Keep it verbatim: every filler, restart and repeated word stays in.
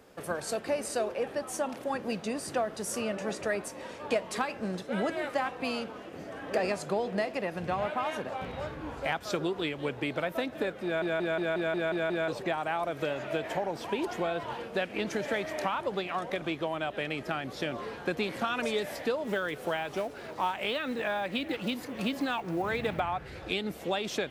Reverse. Okay, so if at some point we do start to see interest rates get tightened, wouldn't that be, I guess, gold negative and dollar positive? Absolutely it would be, but I think that uh, got out of the, the total speech was that interest rates probably aren't going to be going up anytime soon, that the economy is still very fragile, uh, and uh, he, he's, he's not worried about inflation.